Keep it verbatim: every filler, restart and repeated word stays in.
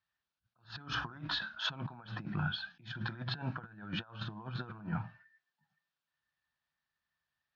Els seus fruits són comestibles i s'utilitzen per alleujar els dolors de ronyó.